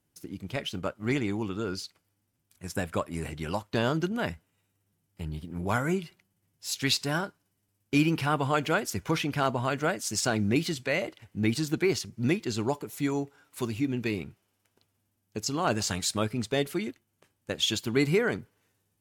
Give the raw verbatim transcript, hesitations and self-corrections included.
that you can catch them. But really all it is is they've got you, they had your lockdown, didn't they? And you're getting worried, stressed out, eating carbohydrates. They're pushing carbohydrates. They're saying meat is bad. Meat is the best. Meat is a rocket fuel for the human being. It's a lie. They're saying smoking's bad for you. That's just a red herring.